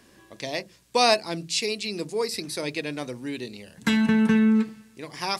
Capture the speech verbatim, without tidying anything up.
Okay? But I'm changing the voicing so I get another root in here. You don't have